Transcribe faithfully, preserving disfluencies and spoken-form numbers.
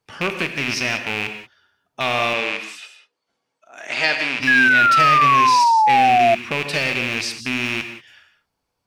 perfect example of having the antagonist and the protagonist be